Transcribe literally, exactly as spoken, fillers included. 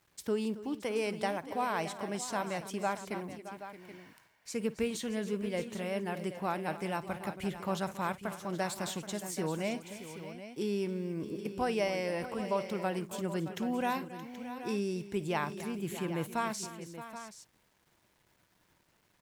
sto input e dalla qua scominciamo a attivarti. Se che penso nel duemilatré, nel qua, nel là per capire cosa fare per fondare questa associazione e, e poi è coinvolto il Valentino Ventura e i pediatri di Firme F A S.